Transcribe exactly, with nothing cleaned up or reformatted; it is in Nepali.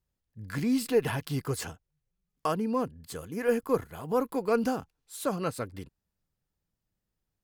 ग्रिजले ढाकिएको छ अनि म जलिरहेको रबरको गन्ध सहन सक्दिनँ।